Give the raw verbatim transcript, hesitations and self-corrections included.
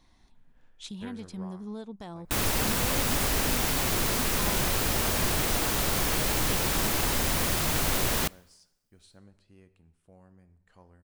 She There's handed him rock. the little bell. Yosemite can form and color.